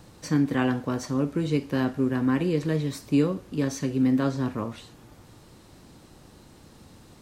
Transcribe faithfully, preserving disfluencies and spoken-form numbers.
central en qualsevol projecte de programari és la gestió i el seguiment dels errors.